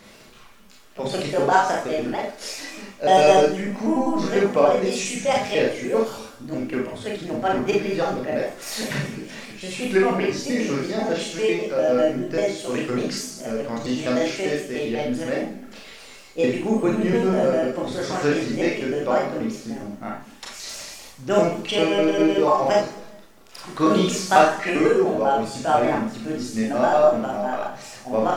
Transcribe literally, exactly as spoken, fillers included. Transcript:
Pour ça quelque part, ça fait mal. Euh, du coup, je vais vous parler des super créatures. Donc, pour ceux qui n'ont pas le déplaisir de connaître, je suis plombier, je viens d'achever euh, une thèse sur les comics. Euh, quand je viens d'achever, c'était il y a une semaine. Et du coup, bonne mieux euh, pour se changer d'idée que de parler de comics. Donc, euh, en fait, comics, pas que, on va aussi parler un petit peu du cinéma, on va, on va